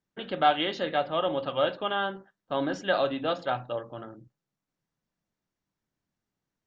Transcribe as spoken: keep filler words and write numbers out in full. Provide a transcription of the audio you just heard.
که بقیه شرکت‌ها رو متقاعد کنند تا مثل آدیداس رفتار کنند.